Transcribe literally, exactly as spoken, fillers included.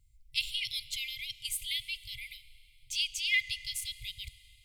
ଏହି ଅଞ୍ଚଳର ଇସଲାମୀକରଣ ଜିଜିଆ ଟିକସ ପ୍ରବର୍ତ୍ତନ